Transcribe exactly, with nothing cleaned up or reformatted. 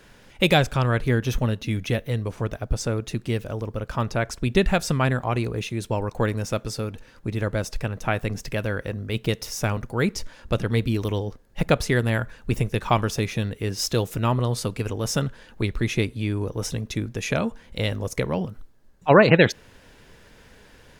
Hey guys, Conrad here. Just wanted to jet in before the episode to give a little bit of context. We did have some minor audio issues while recording this episode. We did our best to kind of tie things together and make it sound great, but there may be little hiccups here and there. We think the conversation is still phenomenal, so give it a listen. We appreciate you listening to the show, and let's get rolling. All right, hey there.